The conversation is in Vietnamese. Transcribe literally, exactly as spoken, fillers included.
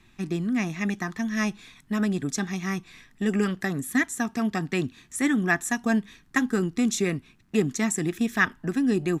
Đến ngày hai mươi tám tháng hai năm hai nghìn không trăm hai mươi hai, lực lượng cảnh sát giao thông toàn tỉnh sẽ đồng loạt ra quân tăng cường tuyên truyền, kiểm tra xử lý vi phạm đối với người điều